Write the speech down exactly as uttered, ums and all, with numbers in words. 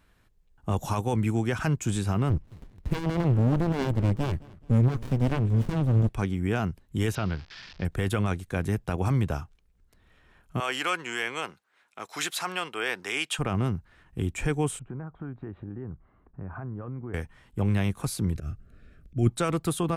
어, 과거 미국의 한 주지사는 태어나는 모든 아이들에게 음악 씨디를 무상 공급하기 위한 예산을 배정하기까지 했다고 합니다. 어, 이런 유행은 구십삼 년도에 네이처라는 이 최고 수준의 학술지에 실린 한 연구에 영향이 컸습니다. 모차르트 소나타